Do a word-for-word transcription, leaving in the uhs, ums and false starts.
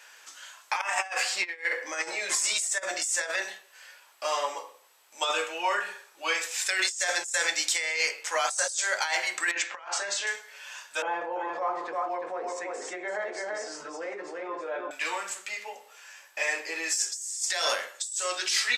I have here my new Z seventy-seven um, motherboard with thirty-seven seventy K processor, Ivy Bridge processor that I have overclocked to four point six gigahertz. This is the latest build that I've been doing for people, and it is stellar. So the treat